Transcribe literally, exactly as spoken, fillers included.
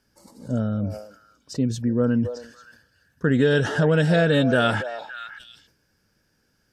Um, seems to be running pretty good. I went ahead and uh,